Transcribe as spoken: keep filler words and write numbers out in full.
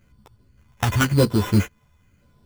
I talked about this with